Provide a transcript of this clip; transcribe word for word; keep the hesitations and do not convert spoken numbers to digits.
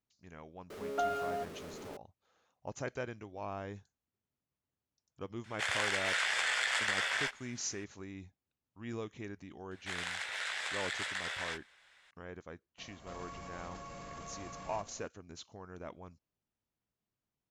you know, one point two five inches tall. I'll type that into Y. It'll move my part up, and I've quickly, safely relocated the origin relative to my part, right? If I choose my origin now, you can see it's offset from this corner, that one